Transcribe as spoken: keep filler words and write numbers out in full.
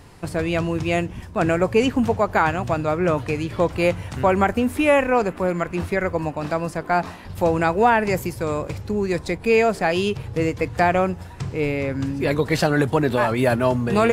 No sabía muy bien, bueno, lo que dijo un poco acá, ¿no? Cuando habló, que dijo que fue al Martín Fierro, después del Martín Fierro, como contamos acá, fue a una guardia, se hizo estudios, chequeos, ahí le detectaron... Eh, sí, algo que ella no le pone todavía nombre. No le